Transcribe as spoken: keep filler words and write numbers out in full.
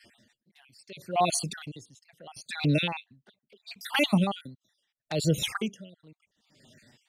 you know, Steph Rice is doing this and Steph Rice is doing that. But you came home as a three-time Olympic